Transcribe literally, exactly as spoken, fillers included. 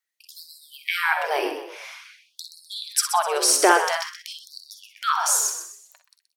Happily, it's on your standard plus.